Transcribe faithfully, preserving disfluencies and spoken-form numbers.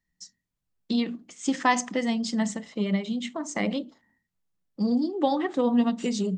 e se faz presente nessa feira, a gente consegue um bom retorno, eu acredito.